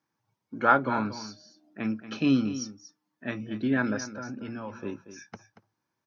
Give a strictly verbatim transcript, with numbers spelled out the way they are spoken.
dragons and kings, and he didn't understand any of it.